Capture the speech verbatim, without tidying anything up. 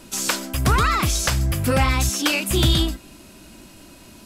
Brush! Brush your teeth.